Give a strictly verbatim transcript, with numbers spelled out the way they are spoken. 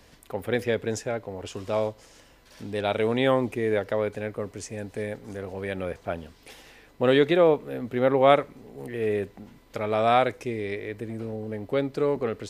conferencia de prensa como resultado de la reunión que acabo de tener con el presidente del Gobierno de España. Bueno, yo quiero, en primer lugar, eh, trasladar que he tenido un encuentro con el presidente